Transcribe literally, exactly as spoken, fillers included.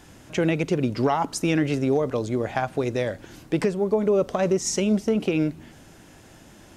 Electronegativity drops the energy of the orbitals. You are halfway there. Because we're going to apply this same thinking